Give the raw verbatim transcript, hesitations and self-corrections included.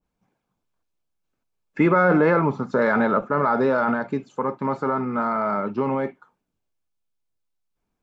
في بقى اللي هي المسلسلات، يعني الافلام العاديه، يعني اكيد اتفرجت مثلا آه، جون ويك.